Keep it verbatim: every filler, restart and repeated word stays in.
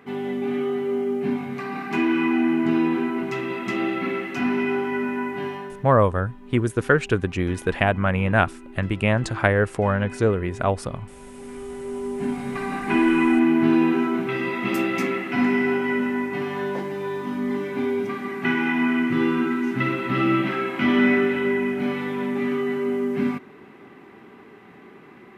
Moreover, he was the first of the Jews that had money enough, and began to hire foreign auxiliaries also.